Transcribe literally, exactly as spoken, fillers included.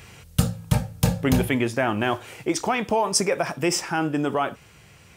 bring the fingers down. Now, it's quite important to get the, this hand in the right